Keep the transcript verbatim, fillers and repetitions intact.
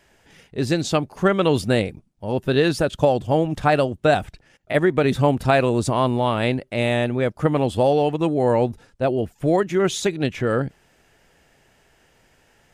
is in some criminal's name. Well, if it is, that's called home title theft. Everybody's home title is online, and we have criminals all over the world that will forge your signature